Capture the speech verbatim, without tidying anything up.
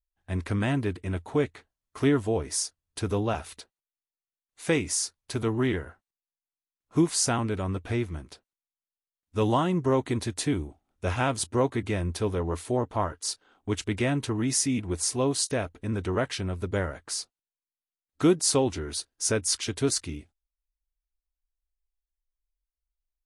and commanded in a quick, clear voice, "To the left." "Face, to the rear." Hoofs sounded on the pavement. The line broke into two, the halves broke again till there were four parts, which began to recede with slow step in the direction of the barracks. "Good soldiers," said Skshetuski.